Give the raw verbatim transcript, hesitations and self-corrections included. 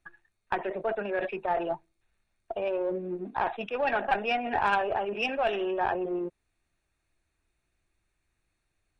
al presupuesto universitario. Eh, así que bueno, también adhiriendo al, al